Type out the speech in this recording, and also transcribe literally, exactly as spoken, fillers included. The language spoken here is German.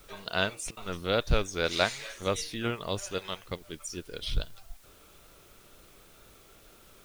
einzelne Wörter sehr lang, was vielen Ausländern kompliziert erscheint.